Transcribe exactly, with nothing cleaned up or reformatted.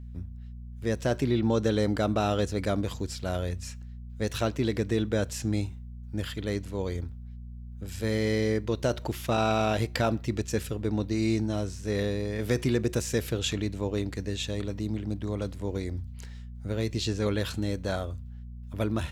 ויצאתי ללמוד עליהם גם בארץ וגם בחוץ לארץ, והתחלתי לגדל בעצמי נחילי דבורים. ובאותה תקופה הקמתי בית ספר במודיעין, אז uh, הבאתי לבית הספר שלי דבורים כדי שהילדים ילמדו על הדבורים, וראיתי שזה הולך נהדר. אבל